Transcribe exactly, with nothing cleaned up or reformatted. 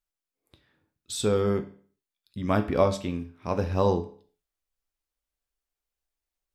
So you might be asking, how the hell